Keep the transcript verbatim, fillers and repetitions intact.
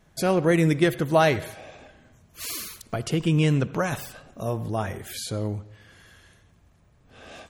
celebrating the gift of life by taking in the breath of life. So